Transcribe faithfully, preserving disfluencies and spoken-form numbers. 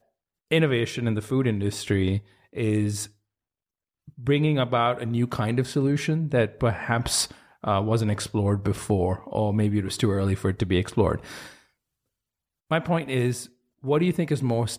innovation in the food industry is bringing about a new kind of solution that perhaps uh, wasn't explored before, or maybe it was too early for it to be explored. My point is, what do you think is most